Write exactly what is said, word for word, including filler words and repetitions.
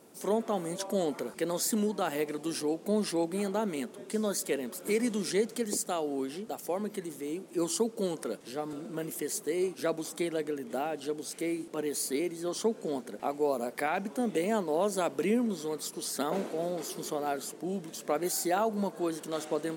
frontalmente contra, que não se muda a regra do jogo com o jogo em andamento. O que nós queremos? Ele do jeito que ele está hoje, da forma que ele veio, eu sou contra. Já manifestei, já busquei legalidade, já busquei pareceres, eu sou contra. Agora, cabe também a nós abrirmos uma discussão com os funcionários públicos para ver se há alguma coisa que nós podemos